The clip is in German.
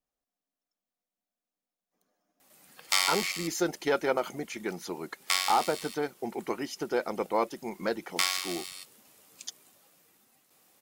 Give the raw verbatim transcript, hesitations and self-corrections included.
Anschließend kehrte er nach Michigan zurück, arbeitete und unterrichtete an der dortigen Medical School.